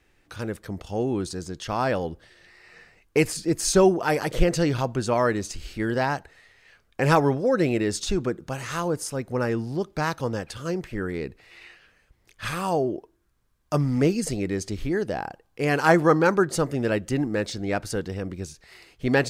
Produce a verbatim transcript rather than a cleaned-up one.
kind of composed as a child. It's it's so I, I can't tell you how bizarre it is to hear that and how rewarding it is too, but but how it's like when I look back on that time period, how amazing it is to hear that. And I remembered something that I didn't mention in the episode to him because he mentioned